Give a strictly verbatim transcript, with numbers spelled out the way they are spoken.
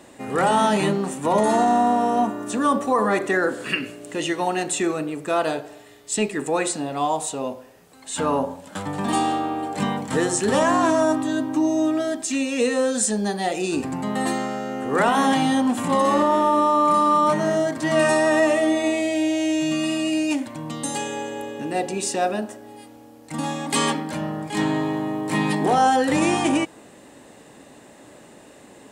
Ryan Vol. It's real important right there because you're going into and you've got to sync your voice in it also. So there's laughter, pool of tears, and then that E. Crying for the day. And that D seventh. Wally.